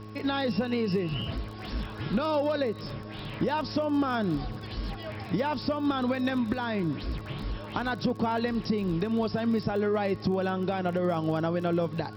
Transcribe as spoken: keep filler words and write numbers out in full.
Nice and easy. No wallet. You have some man. You have some man when them blind. And I took all them thing. Them most I miss all the right tool and gone on the wrong one. I will not love that.